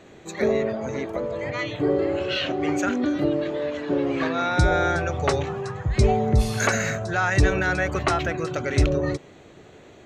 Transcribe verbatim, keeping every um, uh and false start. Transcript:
Kasi mahipag na pinsan. Yung mga ano ko, lahi ng nanay ko, tatay ko, taga rito.